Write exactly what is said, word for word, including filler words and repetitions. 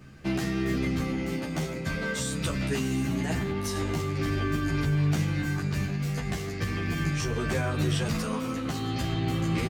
Stoppé net. Je regarde et j'attends. Et